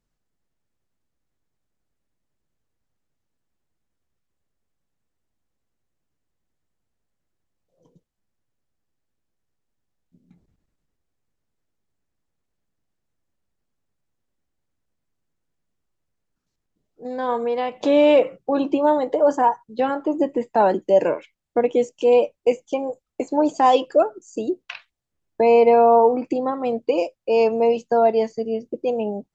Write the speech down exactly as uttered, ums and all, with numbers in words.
No, mira que últimamente, o sea, yo antes detestaba el terror, porque es que es que es muy sádico, sí, pero últimamente eh, me he visto varias series que tienen